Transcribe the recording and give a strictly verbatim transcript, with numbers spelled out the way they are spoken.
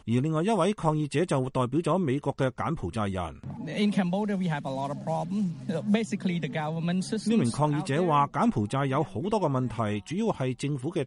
而另外一位抗議者就代表咗美國嘅柬埔寨人。In Cambodia, we have a lot of problems. Basically, the government system. 呢名抗議者話：柬埔寨有好多個問題，主要係政府嘅